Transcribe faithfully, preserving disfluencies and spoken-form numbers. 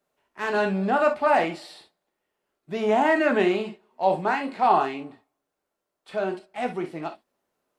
and another place, the enemy of mankind turned everything up.